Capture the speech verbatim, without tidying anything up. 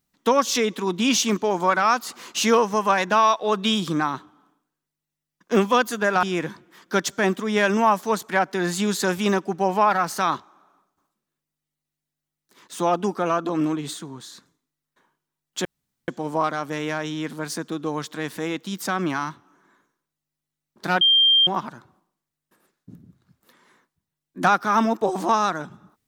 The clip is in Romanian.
toți cei trudiți și împovărați și eu vă voi da odihna. Învăț de la Ir, căci pentru el nu a fost prea târziu să vină cu povara sa, să o aducă la Domnul Iisus. Ce povară avea Iair, versetul douăzeci și trei, fetița mea trage moară. Dacă am o povară,